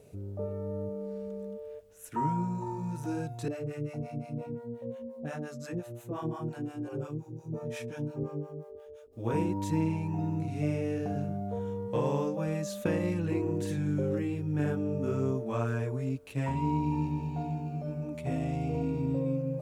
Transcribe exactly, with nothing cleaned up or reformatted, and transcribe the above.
Through the day, as if on an ocean, waiting here, always failing to remember why we came, came.